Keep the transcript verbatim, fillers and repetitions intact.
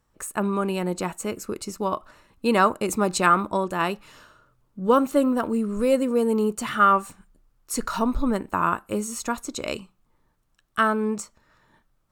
and money energetics, which is what, you know, it's my jam all day. One thing that we really, really need to have to complement that is a strategy. And